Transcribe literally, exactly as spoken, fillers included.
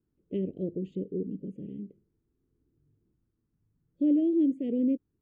در آغوش او می‌گذارند. حالا همسران